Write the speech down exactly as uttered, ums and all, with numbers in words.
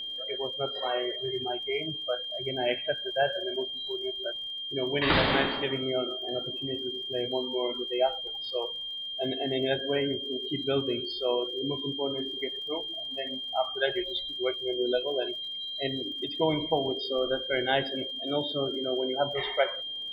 it was not my really my game, but again I accepted that, and the most important is that, you know, winning that match, giving me an opportunity to play one more the day after. So, and, and in that way you can keep building. So the most important is to get through, and then after that you just keep working on your level, and and it's going forward. So that's very nice. And and also, you know, when you have those practices